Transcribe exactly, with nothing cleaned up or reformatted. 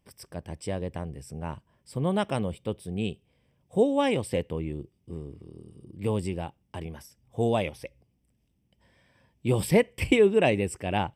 いくつか立ち上げたんですが、その中の一つに法話寄せという行事があります。法話寄せ。寄せっていうぐらいですから、